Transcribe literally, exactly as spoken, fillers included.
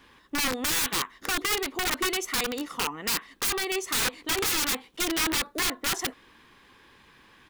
งงมากอ่ะคือพี่ไปพูดว่าพี่ได้ใช้ไหมอีของนั้นอ่ะก็ไม่ได้ใช้แล้วยังไงกินแล้วลดอ้วนแล้วฉัน